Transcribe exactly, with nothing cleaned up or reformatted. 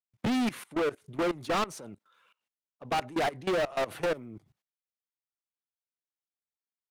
beef with Dwayne Johnson about the idea of him